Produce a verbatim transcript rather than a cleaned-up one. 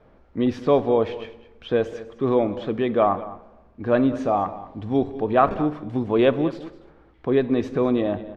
miejscowość, przez którą przebiega granica dwóch powiatów, dwóch województw. Po jednej stronie